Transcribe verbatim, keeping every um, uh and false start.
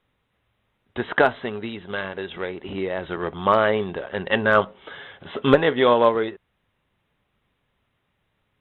discussing these matters right here as a reminder. And, and now, many of you all already